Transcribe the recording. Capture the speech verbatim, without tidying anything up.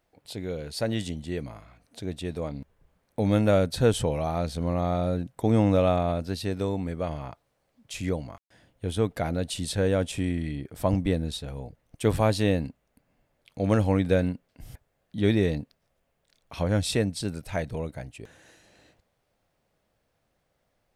这个三级警戒嘛，这个阶段我们的厕所啦、什么啦、公用的啦，这些都没办法去用嘛。有时候赶着骑车要去方便的时候，就发现我们的红绿灯有点好像限制的太多的感觉。